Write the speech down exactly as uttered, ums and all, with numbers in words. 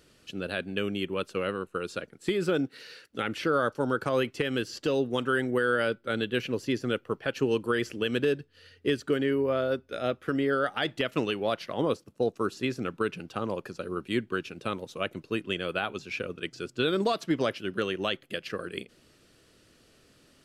that had no need whatsoever for a second season. I'm sure our former colleague Tim is still wondering where a, an additional season of Perpetual Grace Limited is going to uh, uh, premiere. I definitely watched almost the full first season of Bridge and Tunnel because I reviewed Bridge and Tunnel, so I completely know that was a show that existed. And lots of people actually really liked Get Shorty.